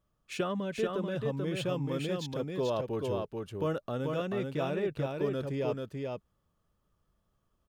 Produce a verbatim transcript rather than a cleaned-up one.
શા માટે તમે હંમેશાં મને જ ઠપકો આપો છો, પણ અનઘાને ક્યારેય ઠપકો નથી આપ્યો?